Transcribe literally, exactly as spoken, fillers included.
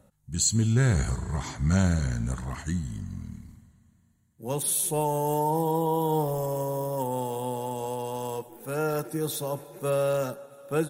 بسم الله الرحمن الرحيم والصافات صفا